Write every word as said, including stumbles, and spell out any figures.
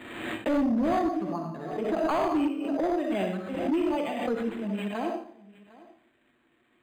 enorm veranderen. Ik wil al die ondernemers, niet wij en positioneren,